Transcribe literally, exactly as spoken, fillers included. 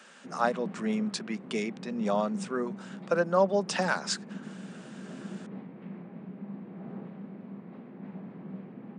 An idle dream to be gaped and yawned through, but a noble task